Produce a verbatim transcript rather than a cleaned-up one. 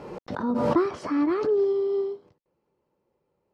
오빠 사랑해.